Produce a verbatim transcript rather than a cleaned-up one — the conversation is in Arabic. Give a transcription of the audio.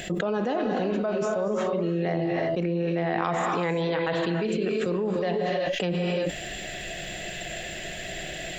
السلطانه ده ما كانوش بقى بيصوروا في ال في العصر يعني في البيت اللي في الروف ده، كان